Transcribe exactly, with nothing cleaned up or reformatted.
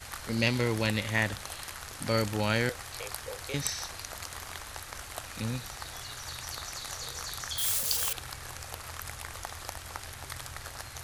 Remember when it had barbed wire? Can't focus. Hmm?